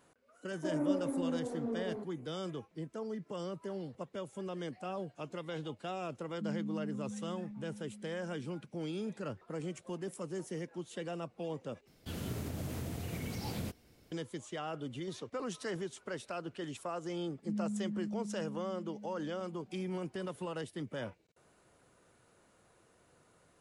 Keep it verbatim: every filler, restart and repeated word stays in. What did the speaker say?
preservando a floresta em pé, cuidando. Então o IPAAN tem um papel fundamental através do C A, através da regularização dessas terras, junto com o INCRA, para a gente poder fazer esse recurso chegar na ponta. Beneficiado disso, pelos serviços prestados que eles fazem em estar sempre conservando, olhando e mantendo a floresta em pé.